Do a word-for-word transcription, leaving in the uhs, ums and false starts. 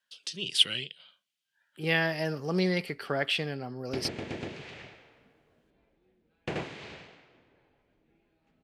Denise, right? Yeah, and let me make a correction, and I'm really